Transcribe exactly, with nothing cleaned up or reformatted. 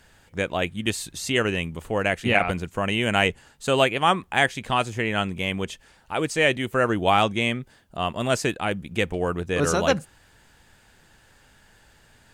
that like you just see everything before it actually yeah. happens in front of you. And I so like if I'm actually concentrating on the game, which I would say I do for every wild game, um, unless it I get bored with it Was or like. The-